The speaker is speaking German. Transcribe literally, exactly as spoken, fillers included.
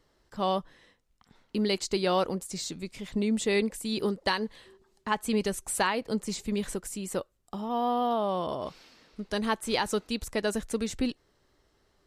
im letzten Jahr und es war wirklich nicht mehr schön gewesen. Und dann hat sie mir das gesagt und es war für mich so, gewesen, so ah. Und dann hat sie auch so Tipps gegeben, dass ich zum Beispiel